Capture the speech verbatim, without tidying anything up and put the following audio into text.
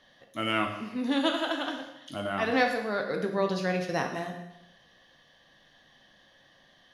I know. I I know. don't know if the wor the world is ready for that, man.